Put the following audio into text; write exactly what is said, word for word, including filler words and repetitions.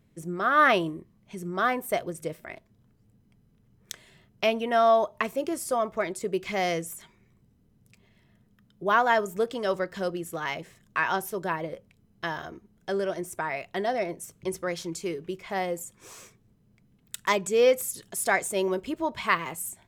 His mind, his mindset was different. And, you know, I think it's so important too, because while I was looking over Kobe's life, I also got it um, a little inspired, another ins- inspiration too, because I did start seeing when people pass,